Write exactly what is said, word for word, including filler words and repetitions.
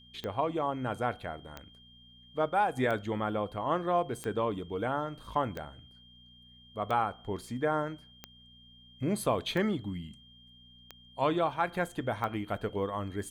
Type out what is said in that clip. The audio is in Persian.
نوشته‌های آن نظر کردند و بعضی از جملات آن را به صدای بلند خواندند و بعد پرسیدند: موسی چه میگویی؟ آیا هر کس که به حقیقت قرآن رسید